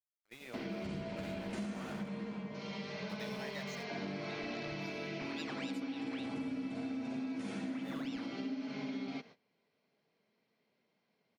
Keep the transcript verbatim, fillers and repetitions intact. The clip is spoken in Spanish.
Frío. No tengo nada que hacer.